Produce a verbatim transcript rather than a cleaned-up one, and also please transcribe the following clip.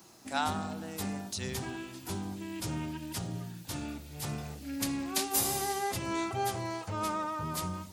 collie too.